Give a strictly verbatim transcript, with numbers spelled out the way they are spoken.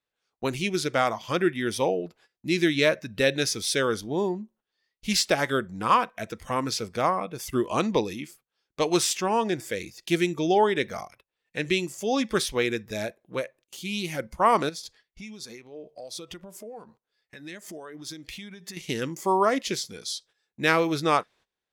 When he was about a hundred years old, neither yet the deadness of Sarah's womb, he staggered not at the promise of God through unbelief, but was strong in faith, giving glory to God, and being fully persuaded that what he had promised, he was able also to perform, and therefore it was imputed to him for righteousness. Now it was not